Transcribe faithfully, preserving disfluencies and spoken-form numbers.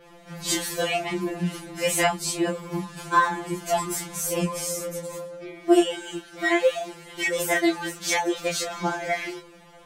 Just like without you, I don't exist. We were in Billy Seven with jellyfish and water.